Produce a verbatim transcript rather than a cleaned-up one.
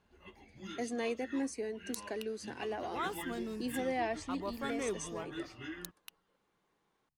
Snyder nació en Tuscaloosa, Alabama, hijo de Ashley y Les Snyder.